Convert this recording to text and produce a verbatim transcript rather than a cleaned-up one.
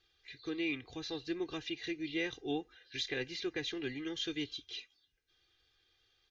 qui connaît une croissance démographique régulière au jusqu'à la dislocation de l'Union soviétique.